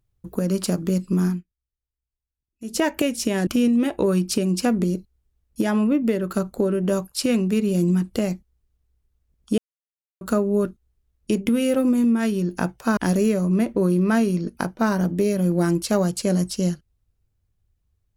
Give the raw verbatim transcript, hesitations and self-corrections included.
kwede i cabit man. I cak ki i ceng atin me o i ceng cabit, yamo bibedo ka kwodo dok ceng biryeny matek. Yamo ka wot i dwiro me mail apar aryo me o i mail apar abiro i wang cawa acel acel.